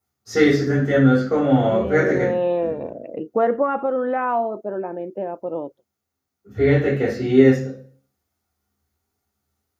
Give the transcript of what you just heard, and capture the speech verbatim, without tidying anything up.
Sí, sí te entiendo. Es como, fíjate que, Eh, el cuerpo va por un lado, pero la mente va por otro. fíjate que sí es,